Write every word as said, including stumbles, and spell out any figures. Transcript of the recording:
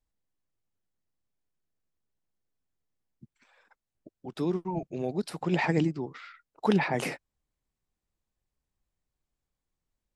ودوره وموجود في كل حاجة، ليه دور في كل حاجة.